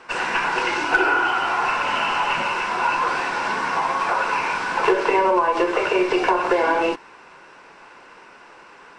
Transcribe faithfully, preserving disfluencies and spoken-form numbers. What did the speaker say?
Just stay on the line, just in case he comes in. I need